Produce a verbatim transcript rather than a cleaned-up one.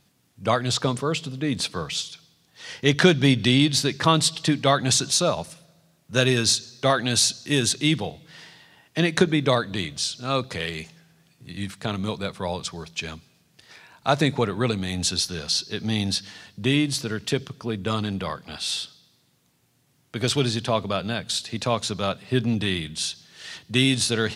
Darkness come first or the deeds first? It could be deeds that constitute darkness itself. That is, darkness is evil. And it could be dark deeds. Okay, you've kind of milked that for all it's worth, Jim. I think what it really means is this. It means deeds that are typically done in darkness. Because what does he talk about next? He talks about hidden deeds. Deeds that are